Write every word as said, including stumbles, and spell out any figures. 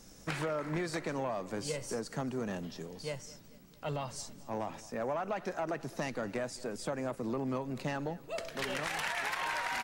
Uh, music and love has, yes. has come to an end, Jules. Yes. Alas. Alas. Yeah. Well, I'd like to I'd like to thank our guests, uh, starting off with Little Milton Campbell. Little Milton.